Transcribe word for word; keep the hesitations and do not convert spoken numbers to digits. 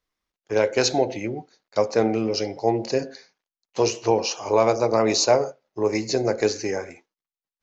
Per aquest motiu, cal tenir-los en compte tots dos a l'hora d'analitzar l'origen d'aquest diari.